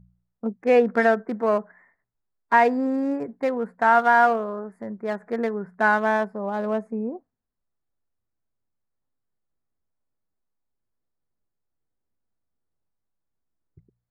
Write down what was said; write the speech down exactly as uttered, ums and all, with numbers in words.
Ok, pero tipo, ¿ahí te gustaba o sentías que le gustabas o algo así?